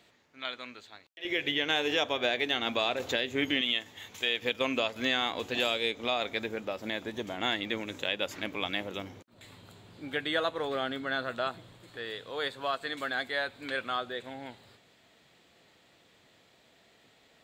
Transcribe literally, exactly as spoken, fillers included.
नाले तुहानूं दस्सांगे। गड्डी है ना ये आप बह के जाना बाहर चाय चूही पीनी है तो फिर तुहानूं दसदे आं उत्थे जाके खलार के तो फिर दसने ये च बहना असीं तो हुण चाय दसने पिलाने फिर तुहानूं। गड्डी वाला प्रोग्राम नहीं बनया साडा ते ओह इस वास्ते नहीं बनया कि मेरे नाल देखो